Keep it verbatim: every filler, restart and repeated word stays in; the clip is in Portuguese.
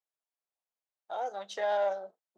Ah, não tinha